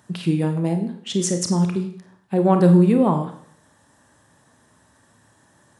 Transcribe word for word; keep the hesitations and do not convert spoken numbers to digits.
"You young man," she said smartly, "I wonder who you are."